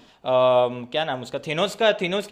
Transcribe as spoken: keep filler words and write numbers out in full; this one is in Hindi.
क्या नाम उसका, थेनोस का थेनोस